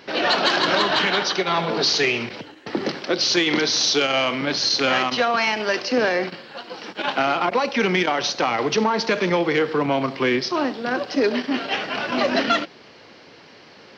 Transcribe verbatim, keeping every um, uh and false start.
Okay, let's get on with the scene. Let's see, Miss, uh, Miss... Um... Uh, Joanne Latour. Uh, I'd like you to meet our star. Would you mind stepping over here for a moment, please? Oh, I'd love to.